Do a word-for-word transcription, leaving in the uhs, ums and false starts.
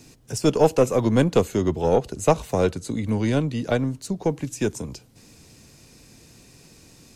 Es wird oft als Argument dafür gebraucht, Sachverhalte zu ignorieren, die einem zu kompliziert sind.